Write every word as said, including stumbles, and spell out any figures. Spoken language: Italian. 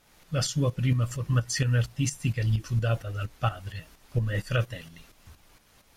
La sua prima formazione artistica gli fu data dal padre, come ai fratelli.